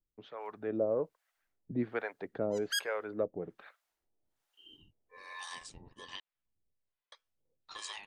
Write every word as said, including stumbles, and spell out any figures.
un sabor de helado diferente cada vez que abres la puerta.